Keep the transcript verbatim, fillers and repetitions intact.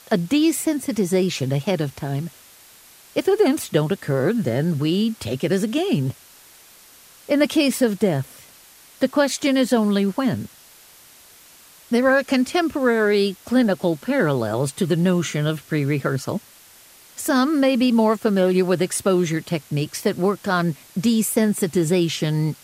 a desensitization ahead of time. If events don't occur, then we take it as a gain. In the case of death, the question is only when. There are contemporary clinical parallels to the notion of pre-rehearsal. Some may be more familiar with exposure techniques that work on desensitization